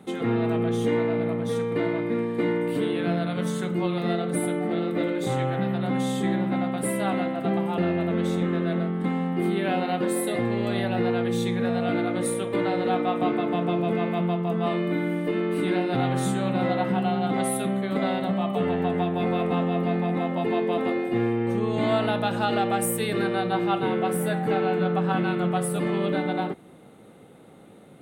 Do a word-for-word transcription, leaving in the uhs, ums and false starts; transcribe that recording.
Basila na na hana basakara na bahana na basukura na